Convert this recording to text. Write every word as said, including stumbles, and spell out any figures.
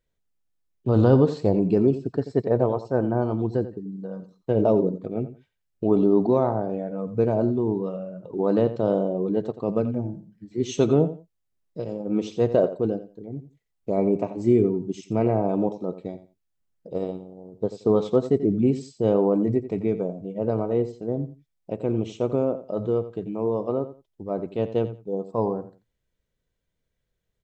والله بص، يعني الجميل في قصة آدم أصلا إنها نموذج الخطأ الأول، تمام. والرجوع، يعني ربنا قال له آه، ولا ت- ولا تقربن هذه الشجرة، آه، مش لا تأكلها، تمام. يعني تحذير مش منع مطلق يعني. آه، بس وسوسة إبليس آه، ولدت تجربة. يعني آدم عليه السلام أكل من الشجرة، أدرك إن هو غلط، وبعد كده تاب آه، فورا.